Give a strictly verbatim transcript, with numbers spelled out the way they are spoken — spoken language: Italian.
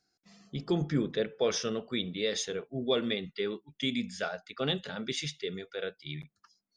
I computer possono quindi essere ugualmente utilizzati con entrambi i sistemi operativi.